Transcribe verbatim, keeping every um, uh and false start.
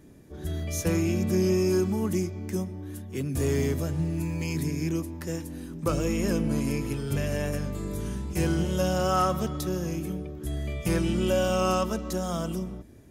செய்து முடிக்கும் என் தேவன் நீருக்க பயமே இல்லை. எல்லாவற்றையும் எல்லாவற்றாலும்